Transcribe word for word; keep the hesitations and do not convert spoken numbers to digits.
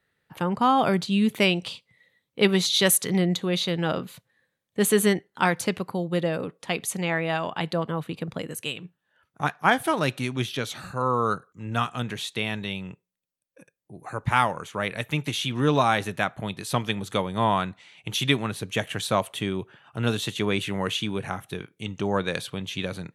phone call? Or do you think it was just an intuition of, this isn't our typical widow type scenario. I don't know if we can play this game. I, I felt like it was just her not understanding her powers, right? I think that she realized at that point that something was going on, and she didn't want to subject herself to another situation where she would have to endure this when she doesn't